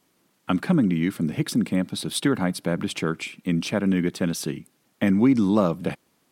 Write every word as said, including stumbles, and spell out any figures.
I'm coming to you from the Hickson campus of Stuart Heights Baptist Church in Chattanooga, Tennessee, and we'd love to